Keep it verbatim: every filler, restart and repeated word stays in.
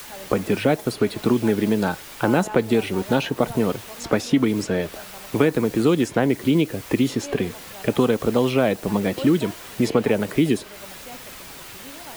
поддержать вас в эти трудные времена. А нас поддерживают наши партнеры. Спасибо им за это. В этом эпизоде с нами клиника «Три сестры», которая продолжает помогать людям, несмотря на кризис,